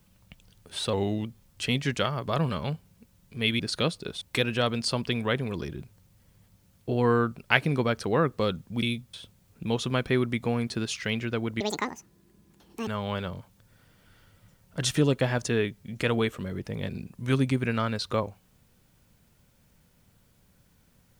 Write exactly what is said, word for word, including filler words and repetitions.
So change your job. I don't know. Maybe discuss this. Get a job in something writing related. Or I can go back to work, but we most of my pay would be going to the stranger that would be raising Carlos. No, I know. I just feel like I have to get away from everything and really give it an honest go.